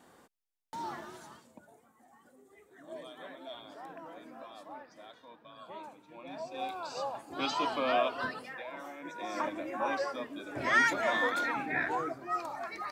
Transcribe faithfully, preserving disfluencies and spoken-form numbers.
Christopher, Darren, and most of the